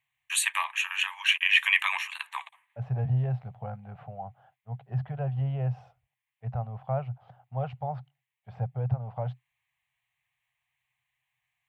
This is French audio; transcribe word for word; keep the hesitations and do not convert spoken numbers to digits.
Je sais pas, j'avoue, je connais pas grand-chose là-dedans. Ah, c'est la vieillesse le problème de fond, hein. Donc, est-ce que la vieillesse est un naufrage? Moi, je pense que ça peut être un naufrage